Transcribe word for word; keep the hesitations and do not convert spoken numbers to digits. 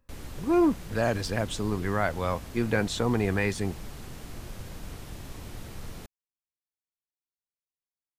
Woo! That is absolutely right. Well, you've done so many amazing